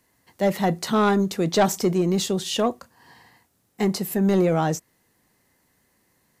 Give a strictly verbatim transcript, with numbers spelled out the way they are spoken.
They've had time to adjust to the initial shock and to familiarise.